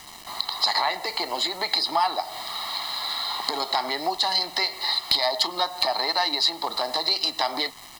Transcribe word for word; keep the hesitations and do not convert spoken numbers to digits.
Sacar a gente que no sirve y que es mala. Pero también mucha gente que ha hecho una carrera y es importante allí, y también